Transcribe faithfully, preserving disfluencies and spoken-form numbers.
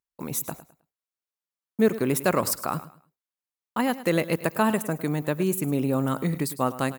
Myrkyllistä roskaa. Ajattele, että kahdeksankymmentäviisi miljoonaa Yhdysvaltain